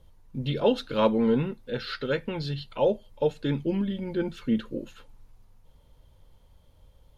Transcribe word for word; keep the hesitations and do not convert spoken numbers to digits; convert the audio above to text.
Die Ausgrabungen erstrecken sich auch auf den umliegenden Friedhof.